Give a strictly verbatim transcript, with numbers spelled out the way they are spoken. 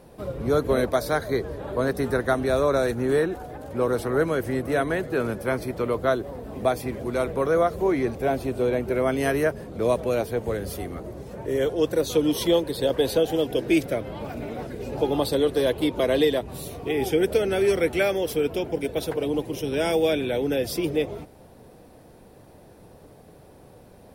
Y hoy con el pasaje, con este intercambiador a desnivel, lo resolvemos definitivamente, donde el tránsito local va a circular por debajo y el tránsito de la interbalnearia lo va a poder hacer por encima. Eh, otra solución que se ha pensado es una autopista un poco más al norte de aquí, paralela. Eh, sobre esto han habido reclamos, sobre todo porque pasa por algunos cursos de agua, la laguna del Cisne.